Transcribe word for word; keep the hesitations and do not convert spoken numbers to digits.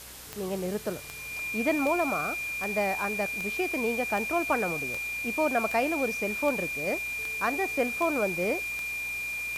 நீங்கள் நிறுத்தணும். இதன் மூலமாக அந்த அந்த விஷயத்தை நீங்கள் கண்ட்ரோல் பண்ண முடியும். இப்போது நம்ம கையில் ஒரு செல்ஃபோன் இருக்குது. அந்த செல்ஃபோன் வந்து